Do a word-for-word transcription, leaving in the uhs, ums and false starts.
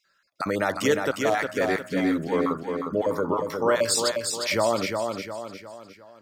I mean, I get I mean, the I get fact the that if you were more of a repressed genre,